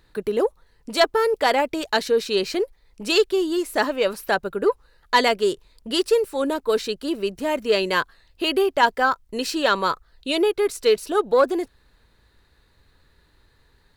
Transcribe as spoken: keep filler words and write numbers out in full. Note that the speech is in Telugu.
ఒకటిలో జపాన్ కరాటే అసోసియేషన్, జెకెఇ సహ వ్యవస్థాపకుడు, అలాగే గిచిన్ ఫునాకోషికి విద్యార్థి అయిన హిడెటాకా నిషియామా యునైటెడ్ స్టేట్స్లో బోధన.